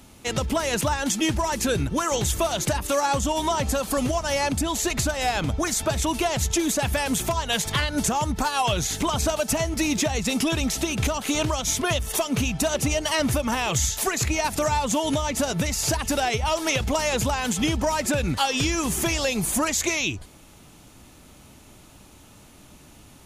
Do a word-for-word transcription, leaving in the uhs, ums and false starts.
In the Players Lounge, New Brighton, Wirral's first after-hours all-nighter from one a.m. till six a.m. with special guest Juice F M's finest Anton Powers, plus over ten D Js including Steve Cocky and Russ Smith, Funky, Dirty and Anthem House. Frisky after-hours all-nighter this Saturday, only at Players Lounge, New Brighton. Are you feeling frisky?